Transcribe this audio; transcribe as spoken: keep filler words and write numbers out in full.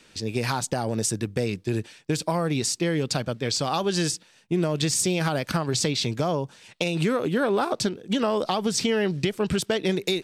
and they get hostile when it's a debate. There's already a stereotype out there. So I was just, you know, just seeing how that conversation go. And you're you're allowed to, you know, I was hearing different perspectives. And it,